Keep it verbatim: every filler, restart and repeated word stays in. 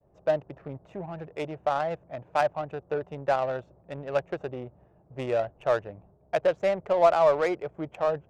spent between two hundred eighty-five dollars and five hundred thirteen dollars in electricity via charging. At that same kilowatt hour rate, if we charge